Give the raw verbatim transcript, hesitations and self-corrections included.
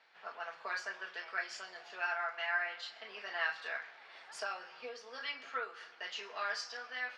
But when, of course, I lived at Graceland and throughout our marriage, and even after. So here's living proof that you are still there